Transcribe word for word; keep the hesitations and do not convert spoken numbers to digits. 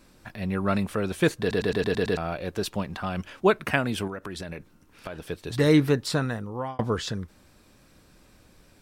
and you're running for the fifth district uh, at this point in time. What counties were represented by the fifth district? Davidson and Robertson.